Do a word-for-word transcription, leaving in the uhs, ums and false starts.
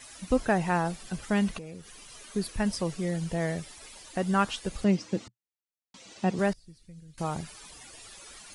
The book I have, a friend gave, whose pencil here and there had notched the place that at rest his fingers are.